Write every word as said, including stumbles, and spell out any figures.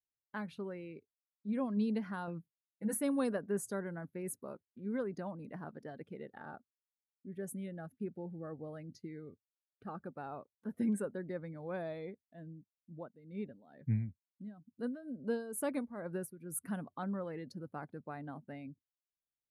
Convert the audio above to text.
actually, you don't need to have in the same way that this started on Facebook, you really don't need to have a dedicated app. You just need enough people who are willing to talk about the things that they're giving away and what they need in life. Mm-hmm. Yeah. And then the second part of this, which is kind of unrelated to the fact of buy nothing,